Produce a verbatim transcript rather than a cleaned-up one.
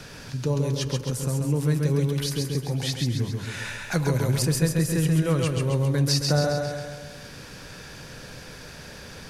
de dólares de exportação, noventa e oito por cento é combustível. Agora, os sessenta e seis milhões provavelmente está